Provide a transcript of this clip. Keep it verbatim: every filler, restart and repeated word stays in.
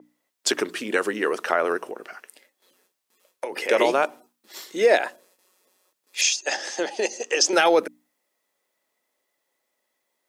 to compete every year with Kyler at quarterback. Okay. Got all that? Yeah. Isn't that what